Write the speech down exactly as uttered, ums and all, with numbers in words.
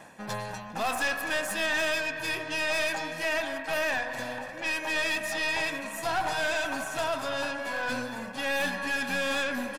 Naz etme sevdiğim gel benim için salım salım. Gel gülüm